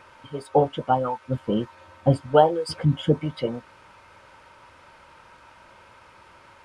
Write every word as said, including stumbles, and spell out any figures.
his autobiography, as well as contributing